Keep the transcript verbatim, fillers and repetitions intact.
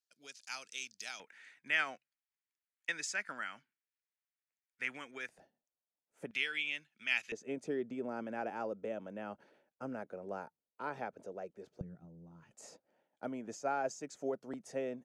without a doubt. Now, in the second round, they went with Phidarian Mathis, interior D lineman out of Alabama. Now, I'm not going to lie. I happen to like this player a lot. I mean, the size, six four, three ten,